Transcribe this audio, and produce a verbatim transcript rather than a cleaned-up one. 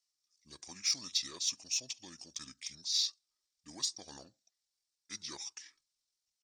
La production laitière se concentre dans les comtés de Kings, de Westmorland et d'York.